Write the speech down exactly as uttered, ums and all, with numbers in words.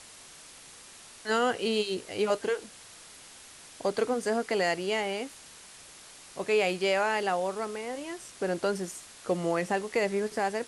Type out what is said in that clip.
No, y, y otro, otro consejo que le daría es, ok, ahí lleva el ahorro a medias, pero entonces, como es algo que de fijo se va a hacer,